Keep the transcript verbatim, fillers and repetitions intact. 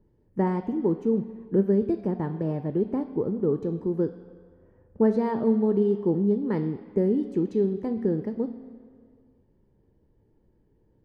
và tiến bộ chung đối với tất cả bạn bè và đối tác của Ấn Độ trong khu vực. Ngoài ra, ông Modi cũng nhấn mạnh tới chủ trương tăng cường các mức